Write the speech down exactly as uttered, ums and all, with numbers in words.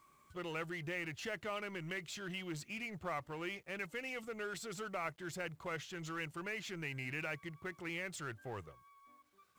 hospital every day to check on him and make sure he was eating properly, and if any of the nurses or doctors had questions or information they needed, I could quickly answer it for them.